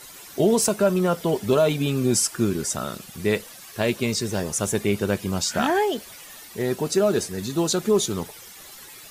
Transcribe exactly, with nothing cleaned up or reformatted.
大阪港ドライビングスクールさんで体験取材をさせていただきました。はい。えー、こちらはですね、自動車教習の